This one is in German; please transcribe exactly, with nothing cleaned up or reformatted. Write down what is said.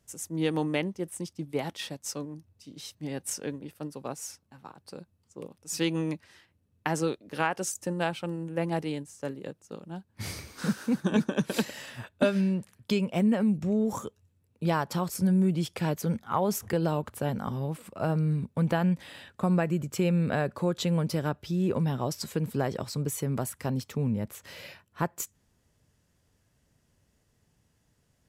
es ist mir im Moment jetzt nicht die Wertschätzung, die ich mir jetzt irgendwie von sowas erwarte. So, deswegen, also gerade ist Tinder schon länger deinstalliert, so, ne? ähm, gegen Ende im Buch, ja, taucht so eine Müdigkeit, so ein Ausgelaugtsein auf. Ähm, und dann kommen bei dir die Themen äh, Coaching und Therapie, um herauszufinden, vielleicht auch so ein bisschen, was kann ich tun jetzt? Hat